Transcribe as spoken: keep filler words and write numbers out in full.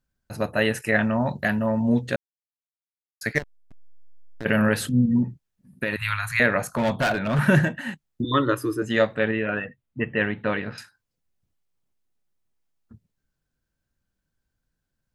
las batallas que ganó, ganó muchas, pero en resumen perdió las guerras como tal, ¿no? Con la sucesiva pérdida de, de territorios.